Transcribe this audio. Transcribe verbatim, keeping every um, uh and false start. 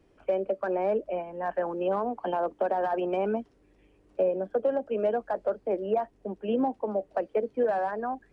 Presente con él en la reunión con la doctora Gaby Neme. Eh, nosotros los primeros catorce días cumplimos como cualquier ciudadano